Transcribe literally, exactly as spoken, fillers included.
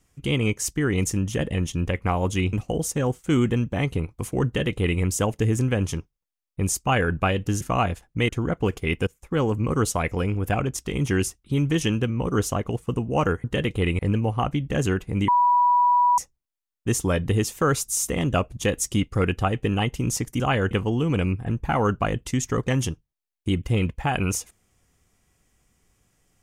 gaining experience in jet engine technology and wholesale food and banking before dedicating himself to his invention. Inspired by a design made to replicate the thrill of motorcycling without its dangers, he envisioned a motorcycle for the water, dedicating in the Mojave Desert in the This led to his first stand-up jet ski prototype in nineteen sixty, wired of aluminum and powered by a two-stroke engine. He obtained patents